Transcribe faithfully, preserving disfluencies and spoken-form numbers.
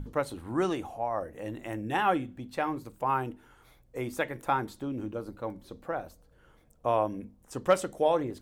The press is really hard, and, and now you'd be challenged to find a second-time student who doesn't come suppressed. Um, suppressor quality is